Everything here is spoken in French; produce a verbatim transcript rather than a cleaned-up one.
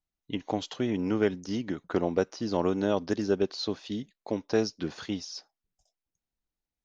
Il construit une nouvelle digue que l'on baptise en l'honneur d'Élisabeth Sophie, comtesse de Friis.